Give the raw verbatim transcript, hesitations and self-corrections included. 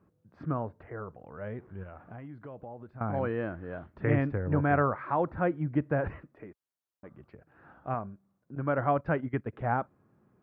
smells terrible, right? Yeah. I use Gulp all the time. Oh, yeah, yeah. Tastes and terrible. No matter how tight you get that, taste might get you. Um, no matter how tight you get the cap,